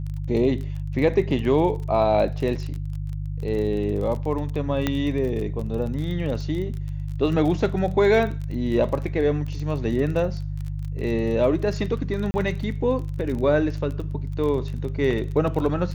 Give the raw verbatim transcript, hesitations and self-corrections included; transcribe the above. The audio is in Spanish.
Ok, fíjate que yo al Chelsea eh, va por un tema ahí de cuando era niño y así. Entonces me gusta cómo juegan y aparte que había muchísimas leyendas. Eh, ahorita siento que tiene un buen equipo, pero igual les falta un poquito. Siento que, bueno, por lo menos